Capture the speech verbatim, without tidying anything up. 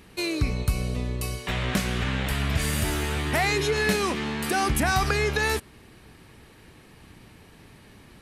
Hey you! Don't tell me this!